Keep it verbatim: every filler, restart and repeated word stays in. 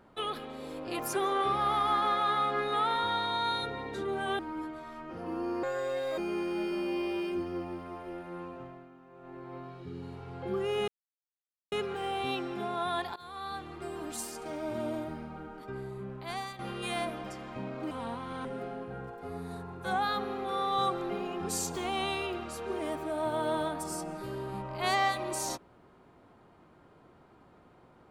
It's a long, long journey. We may not understand, and yet we are. The morning stays with us, and